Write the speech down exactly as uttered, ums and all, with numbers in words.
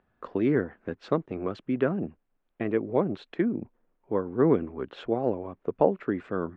Clear that something must be done, and at once, too, or ruin would swallow up the poultry firm.